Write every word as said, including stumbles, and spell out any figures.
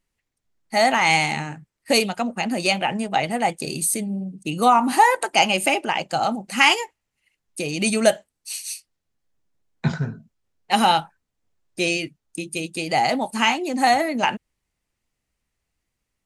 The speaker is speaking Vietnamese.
Thế là khi mà có một khoảng thời gian rảnh như vậy, thế là chị xin chị gom hết tất cả ngày phép lại cỡ một tháng á, chị đi du lịch. Ờ, chị chị chị chị để một tháng như thế, lãnh